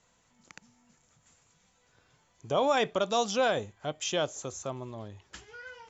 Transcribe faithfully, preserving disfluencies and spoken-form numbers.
давай продолжай общаться со мной